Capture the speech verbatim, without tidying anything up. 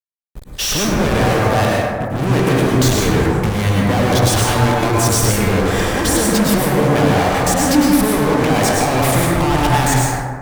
Schwinn pointed out that we were going to lose here, and that was just highly unsustainable. We're seventeen four guys. seventeen four guys on a free podcast.